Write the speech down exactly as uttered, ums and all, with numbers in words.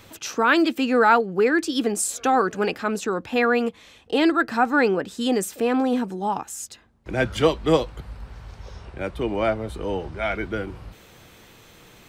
trying to figure out where to even start when it comes to repairing and recovering what he and his family have lost. And I jumped up and I told my wife, I said, oh God, it doesn't.